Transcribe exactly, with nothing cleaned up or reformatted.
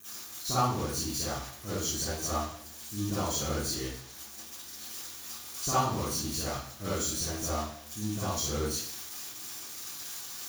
撒母耳记下二十三章一到十二节。撒母耳记下二十三章一到十二节。